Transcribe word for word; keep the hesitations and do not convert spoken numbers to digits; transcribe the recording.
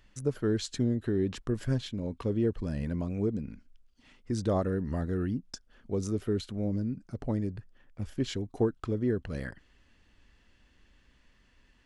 was the first to encourage professional clavier playing among women. His daughter, Marguerite, was the first woman appointed official court clavier player.